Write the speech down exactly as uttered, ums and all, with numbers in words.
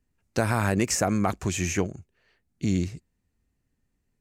der har han ikke samme magtposition i,